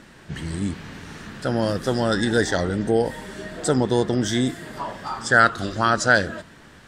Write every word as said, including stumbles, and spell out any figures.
便宜，这么这么一个小人锅，这么多东西，加同花菜。